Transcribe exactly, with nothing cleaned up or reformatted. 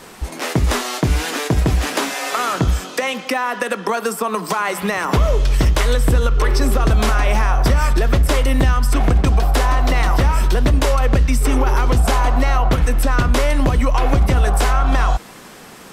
Uh, thank God that the brothers on the rise now. Woo! Endless celebrations all in my house. Yeah. Levitating now, I'm super duper fly now. Yeah. London boy, but D C where I reside now. Put the time in while you always yelling time out.